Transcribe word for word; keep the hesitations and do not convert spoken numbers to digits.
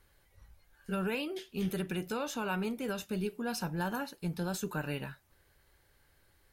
Lorraine interpretó solamente dos películas habladas en toda su carrera.